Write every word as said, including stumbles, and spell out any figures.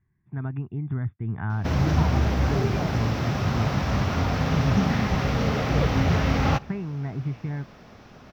na maging interesting at thing na i-share